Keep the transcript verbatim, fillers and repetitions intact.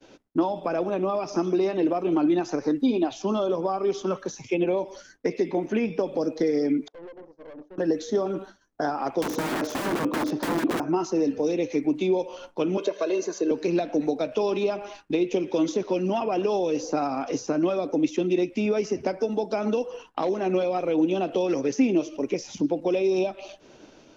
¿no? Para una nueva asamblea en el barrio Malvinas Argentinas. Uno de los barrios en los que se generó este conflicto porque la elección a concentración del concejal Nicolás Mace del Poder Ejecutivo con muchas falencias en lo que es la convocatoria. De hecho, el Consejo no avaló esa, esa nueva comisión directiva y se está convocando a una nueva reunión a todos los vecinos, porque esa es un poco la idea.